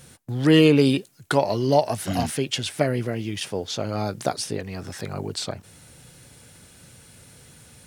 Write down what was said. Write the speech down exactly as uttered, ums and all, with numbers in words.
really got a lot of mm. our features very, very useful. So uh, that's the only other thing I would say.